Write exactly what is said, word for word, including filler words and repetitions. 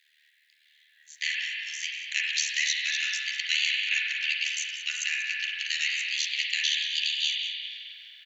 Здорово, Пузырь. Короче, скажи, пожалуйста, это военный, правда, полюбилась колбаса, в которой продавались личные каши или нет?